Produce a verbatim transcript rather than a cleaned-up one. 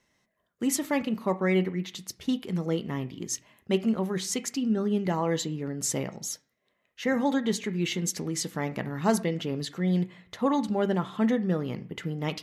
Lisa Frank Incorporated reached its peak in the late nineties, making over sixty million dollars a year in sales. Shareholder distributions to Lisa Frank and her husband, James Green, totaled more than one hundred million dollars between nineteen